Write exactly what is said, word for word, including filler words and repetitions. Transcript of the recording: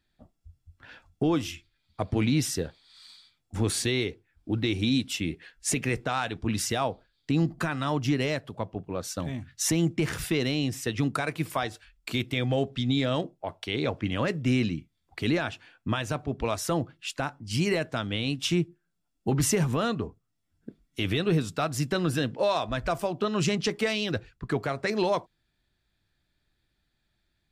Hoje, a polícia, você, o Derrite, secretário policial, tem um canal direto com a população, Sim. sem interferência de um cara que faz, que tem uma opinião, ok, a opinião é dele, o que ele acha, mas a população está diretamente observando e vendo resultados e estando dizendo, ó, oh, mas tá faltando gente aqui ainda, porque o cara tá em loco.